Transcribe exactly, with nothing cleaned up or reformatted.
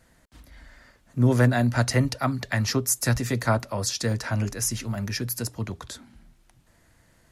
Nur wenn ein Patentamt ein Schutzzertifikat ausstellt, handelt es sich um ein geschütztes Produkt.